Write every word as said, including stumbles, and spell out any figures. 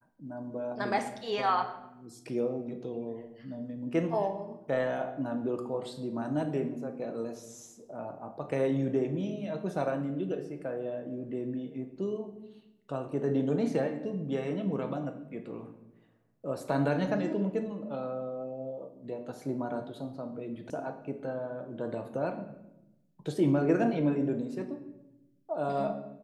nambah nambah skill skill gitu. Nah, mungkin oh. kayak ngambil course di mana deh, misalnya kayak les uh, apa kayak Udemy. Aku saranin juga sih kayak Udemy itu kalau kita di Indonesia itu biayanya murah banget gitu loh. Uh, standarnya kan itu mungkin uh, di atas lima ratusan sampai juta. Saat kita udah daftar, terus email kita kan email Indonesia tuh uh,